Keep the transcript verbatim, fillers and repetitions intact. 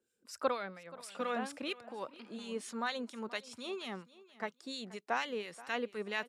Вскроем ее. Вскроем да? скрипку и с маленьким уточнением, какие детали стали появляться